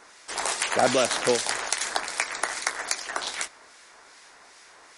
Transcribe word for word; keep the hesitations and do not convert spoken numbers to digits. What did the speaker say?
God bless, Cole.